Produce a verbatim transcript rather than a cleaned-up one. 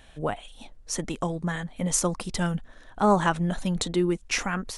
"Way," said the old man in a sulky tone. "I'll have nothing to do with tramps.